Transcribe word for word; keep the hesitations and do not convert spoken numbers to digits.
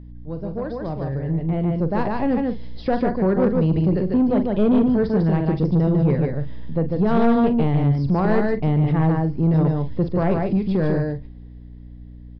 was a horse lover, and, and, and so that, that kind of struck a chord with me, because it seems like any person that I could just know here that's young and smart and has, you know, this bright future